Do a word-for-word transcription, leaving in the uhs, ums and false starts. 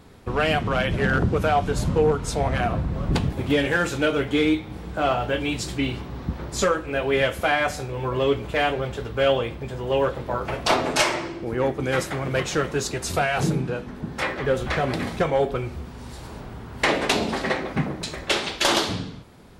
The ramp right here without this board swung out. Again, here's another gate uh, that needs to be certain that we have fastened when we're loading cattle into the belly, into the lower compartment. When we open this, we want to make sure that this gets fastened, that it doesn't come, come open.